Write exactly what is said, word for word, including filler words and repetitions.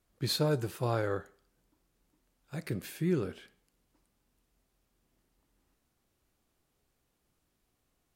Beside the fire, I can feel it.